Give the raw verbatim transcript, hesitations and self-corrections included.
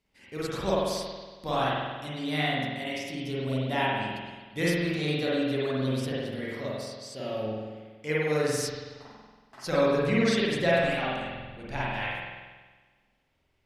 It was close, but in the end, N X T did win that week. This week, A E W did win, like you said, it was very close. So it was. So the viewership is definitely helping with Pat McAfee.